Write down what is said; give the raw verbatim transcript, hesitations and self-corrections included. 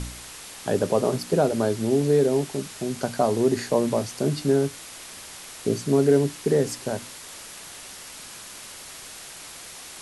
Aí dá pra dar uma respirada, mas no verão, quando, quando tá calor e chove bastante, né? Pensa numa grama que cresce, cara.